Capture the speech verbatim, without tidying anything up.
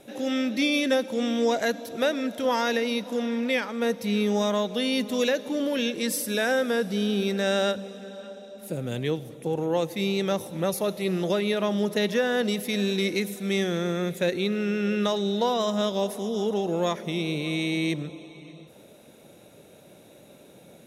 لكم دينكم وأتممت عليكم نعمتي ورضيت لكم الإسلام دينا فمن اضطر في مخمصة غير متجانف لإثم فإن الله غفور رحيم.